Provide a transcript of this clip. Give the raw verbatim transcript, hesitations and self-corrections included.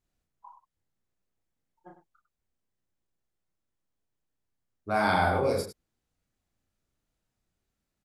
Claro, es